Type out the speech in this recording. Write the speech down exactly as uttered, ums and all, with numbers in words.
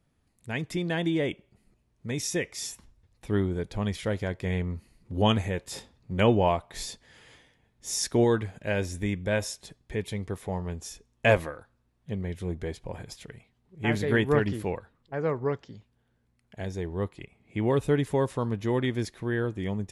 nineteen ninety-eight, May sixth, through the Tony strikeout game, one hit, no walks, scored as the best pitching performance ever in Major League Baseball history. He as was a great rookie. thirty-four. As a rookie. As a rookie. He wore thirty-four for a majority of his career. The only